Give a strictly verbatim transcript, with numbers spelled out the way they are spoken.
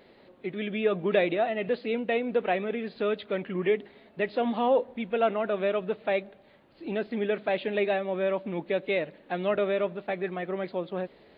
it will be a good idea. And at the same time, the primary research concluded that somehow people are not aware of the fact, in a similar fashion like I am aware of Nokia Care. I'm not aware of the fact that Micromax also has